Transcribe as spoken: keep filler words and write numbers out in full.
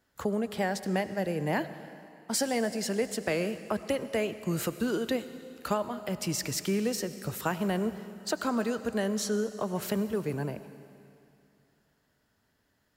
kone, kæreste, mand, hvad det end er. Og så læner de sig lidt tilbage, og den dag, Gud forbyder det, kommer, at de skal skilles, at de går fra hinanden, så kommer de ud på den anden side, og hvor fanden blev vennerne af?